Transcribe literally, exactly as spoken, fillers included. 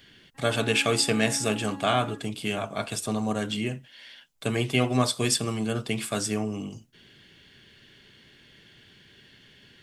para já deixar os semestres adiantado, tem que a, a questão da moradia. Também tem algumas coisas, se eu não me engano, tem que fazer um